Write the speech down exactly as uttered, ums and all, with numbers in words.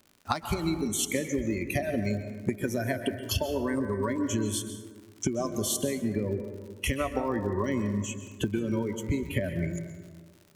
I can't even schedule the academy because I have to call around the ranges throughout the state and go, can I borrow your range to do an O H P academy?